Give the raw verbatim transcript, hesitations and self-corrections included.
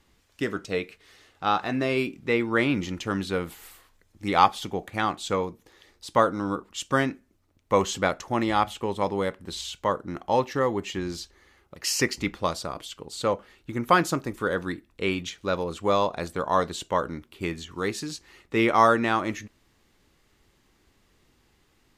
give or take. Uh, and they, they range in terms of the obstacle count. So Spartan Sprint boasts about twenty obstacles all the way up to the Spartan Ultra, which is like sixty plus obstacles. So you can find something for every age level as well as there are the Spartan Kids races. They are now introducing